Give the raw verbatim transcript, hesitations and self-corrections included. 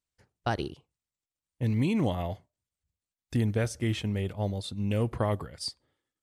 buddy. And meanwhile, the investigation made almost no progress.